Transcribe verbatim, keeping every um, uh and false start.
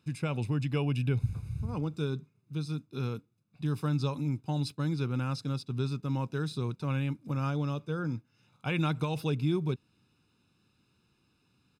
Your travels, where'd you go? What'd you do? Oh, I went to visit uh, dear friends out in Palm Springs. They've been asking us to visit them out there. So Tony and I went out there, and I did not golf like you, but